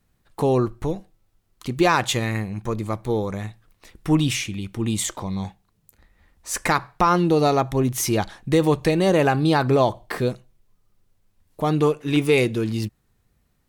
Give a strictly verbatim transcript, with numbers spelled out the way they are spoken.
Colpo. Ti piace un po' di vapore? Puliscili, puliscono. Scappando dalla polizia. Devo tenere la mia Glock. Quando li vedo gli